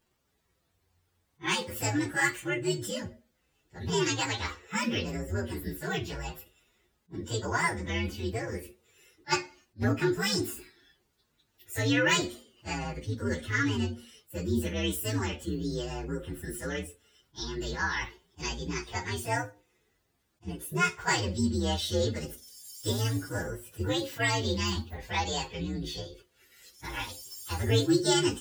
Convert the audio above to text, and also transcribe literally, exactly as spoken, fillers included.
Right, the seven o'clocks were good too. But man, I got like a hundred of those Wilkinson sword gillettes. It'll take a while to burn through those. But no complaints. So you're right. Uh, the people who have commented said these are very similar to the uh, Wilkinson swords, and they are. And I did not cut myself. And it's not quite a B B S shave, but it's damn close. It's a great Friday night or Friday afternoon shave. Alright, have a great weekend.